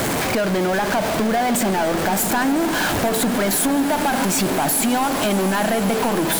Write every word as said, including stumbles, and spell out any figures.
que ordenó la captura del senador Castaño por su presunta participación en una red de corrupción